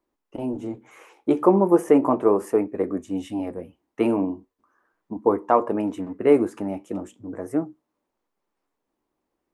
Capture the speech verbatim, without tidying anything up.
Entendi. E como você encontrou o seu emprego de engenheiro aí? Tem um um portal também de empregos que nem aqui no no Brasil?